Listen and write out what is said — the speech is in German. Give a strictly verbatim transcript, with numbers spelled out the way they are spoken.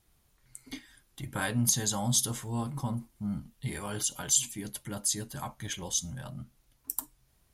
Die beiden Saisons davor konnten jeweils als Viertplatzierte abgeschlossen werden.